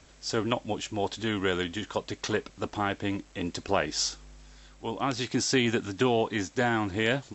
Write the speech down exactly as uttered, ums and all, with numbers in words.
So not much more to do really, just got to clip the piping into place. Well, as you can see that the door is down here,